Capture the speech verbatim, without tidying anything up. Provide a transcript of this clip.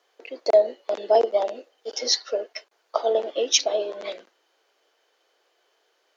Greet them one by one with his crook, calling each by name.